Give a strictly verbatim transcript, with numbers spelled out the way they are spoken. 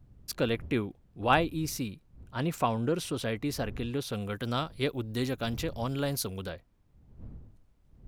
Collective, YEC. आनी founders society सारकिल्ल्यो संघटना हे उद्देजकांचे ऑनलायन समुदाय.